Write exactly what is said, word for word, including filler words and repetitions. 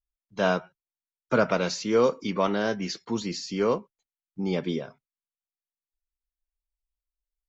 De preparació i bona disposició n'hi havia.